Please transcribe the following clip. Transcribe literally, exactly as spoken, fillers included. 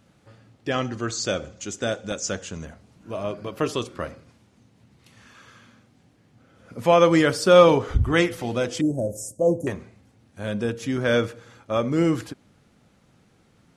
down to verse seven, just that, that section there. Uh, but first let's pray. Father, we are so grateful that you have spoken and that you have uh, moved